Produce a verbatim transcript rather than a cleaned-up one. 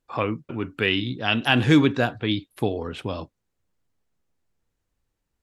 Pope would be, and, and who would that be for as well?